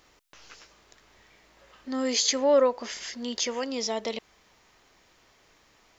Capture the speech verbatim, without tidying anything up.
ну из чего уроков ничего не задали